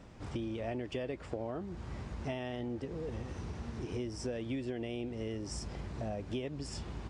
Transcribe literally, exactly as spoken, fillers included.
the energetic form, and his uh, username is uh, Gibbs